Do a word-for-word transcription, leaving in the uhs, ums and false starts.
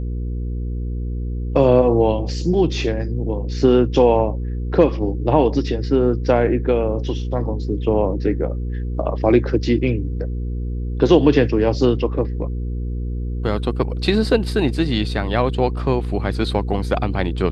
呃，我是目前我是做客服，然后我之前是在一个初创公司做这个呃法律科技运营的，可是我目前主要是做客服啊。不要做客服，其实是是你自己想要做客服，还是说公司安排你做